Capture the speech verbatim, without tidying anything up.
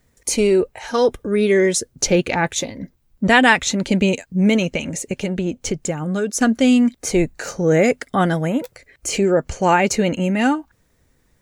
to help readers take action. That action can be many things. It can be to download something, to click on a link, to reply to an email.